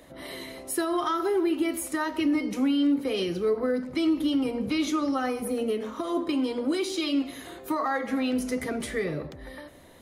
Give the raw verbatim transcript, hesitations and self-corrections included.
So often we get stuck in the dream phase where we're thinking and visualizing and hoping and wishing for our dreams to come true.